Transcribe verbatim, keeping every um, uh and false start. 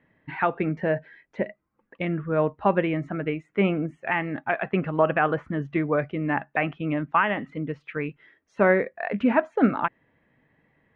helping to to end world poverty and some of these things. And I, I think a lot of our listeners do work in that banking and finance industry. So uh, do you have some